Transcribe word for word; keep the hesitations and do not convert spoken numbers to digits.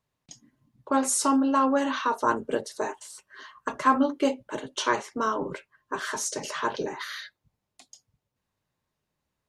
Gwelsom lawer hafan brydferth a caml gip ar y traeth mawr a Chastell Harlech.